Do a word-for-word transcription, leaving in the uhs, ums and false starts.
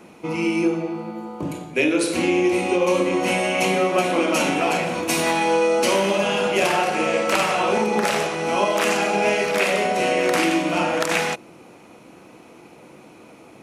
Dio, dello Spirito di Dio, vai con le mani, vai. Non abbiate paura, non arrepetetevi mai.